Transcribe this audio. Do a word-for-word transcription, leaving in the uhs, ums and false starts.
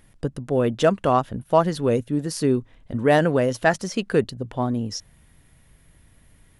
but the boy jumped off and fought his way through the Sioux and ran away as fast as he could to the Pawnees.